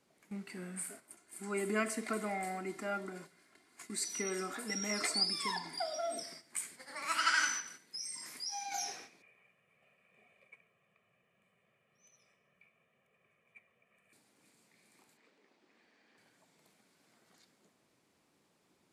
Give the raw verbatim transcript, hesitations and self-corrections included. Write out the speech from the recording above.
Donc euh, vous voyez bien que c'est pas dans l'étable où ce que leur, les mères sont habituellement.